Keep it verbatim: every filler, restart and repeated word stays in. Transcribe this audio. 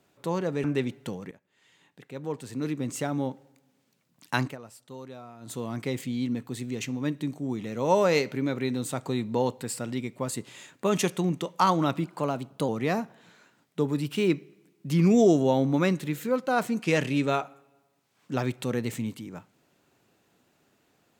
grande vittoria, perché a volte se noi ripensiamo anche alla storia, insomma, anche ai film e così via, c'è un momento in cui l'eroe prima prende un sacco di botte, sta lì che quasi, poi a un certo punto ha una piccola vittoria, dopodiché di nuovo ha un momento di difficoltà finché arriva la vittoria definitiva.